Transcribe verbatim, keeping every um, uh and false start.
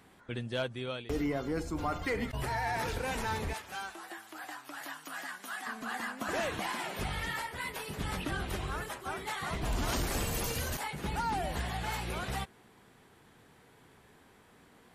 விடிஞ்சா தீபாவளி.